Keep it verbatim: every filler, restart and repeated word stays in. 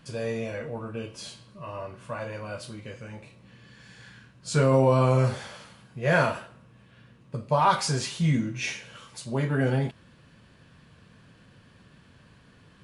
today. I ordered it on Friday last week, I think. So, uh, yeah. The box is huge. It's way bigger than any